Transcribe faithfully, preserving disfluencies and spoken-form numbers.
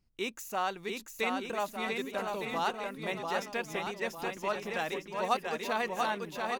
ਇੱਕ ਸਾਲ ਵਿੱਚ ਤਿੰਨ ਟਰਾਫੀਆਂ ਜਿੱਤਣ ਤੋਂ ਬਾਅਦ ਮੈਨਚੈਸਟਰ ਸਿਟੀ ਦੇ ਫੁੱਟਬਾਲ ਖਿਡਾਰੀ ਬਹੁਤ ਉਤਸ਼ਾਹਿਤ ਸਨ।